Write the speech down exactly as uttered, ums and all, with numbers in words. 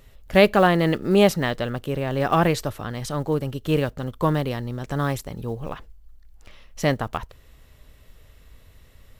Kreikkalainen miesnäytelmäkirjailija Aristofanes on kuitenkin kirjoittanut komedian nimeltä Naisten juhla. Sen tapat.